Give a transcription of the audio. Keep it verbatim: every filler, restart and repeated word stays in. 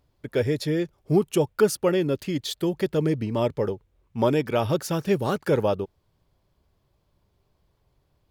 કહે છે, હું ચોક્કસપણે નથી ઈચ્છતો કે તમે બીમાર પડો. મને ગ્રાહક સાથે વાત કરવા દો.